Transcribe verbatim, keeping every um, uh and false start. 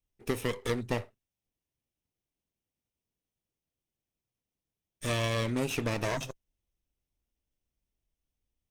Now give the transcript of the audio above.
اتفق امتى؟ آه ماشي بعد عشر.